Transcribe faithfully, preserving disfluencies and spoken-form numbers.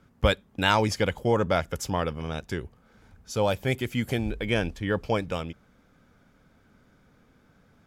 But now he's got a quarterback that's smarter than that too. So I think if you can, again, to your point, Don,